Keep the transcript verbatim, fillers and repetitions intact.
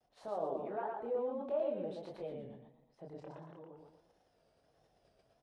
"So you're at the old game, Mister Finn," said his landlord.